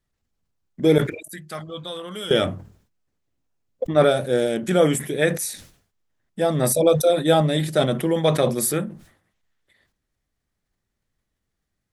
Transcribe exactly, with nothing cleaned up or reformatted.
Böyle plastik tablolar oluyor ya. Onlara e, pilav üstü et, yanına salata, yanına iki tane tulumba tatlısı.